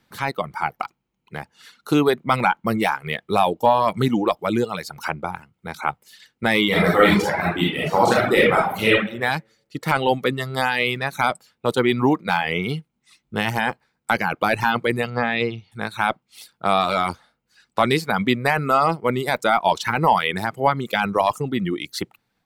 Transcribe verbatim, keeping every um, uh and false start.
ไข้ก่อนผ่าตัดนะคือบางละบางอย่างเนี่ยเราก็ไม่รู้หรอกว่าเรื่องอะไรสำคัญบ้างนะครับในอย่างกรณีสายการบินเนี่ยเขาจะอัปเดตว่าโอเควันนี้นะทิศทางลมเป็นยังไงนะครับเราจะบินรูทไหนนะฮะอากาศปลายทางเป็นยังไงนะครับเอ่อตอนนี้สนามบินแน่นเนาะวันนี้อาจจะออกช้าหน่อยนะฮะเพราะว่ามีการรอเครื่องบินอยู่อีกสิบ